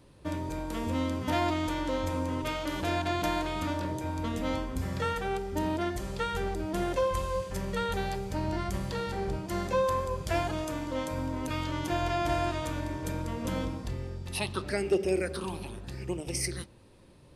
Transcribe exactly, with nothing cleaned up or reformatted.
Stai toccando terra crudele, non avessi letto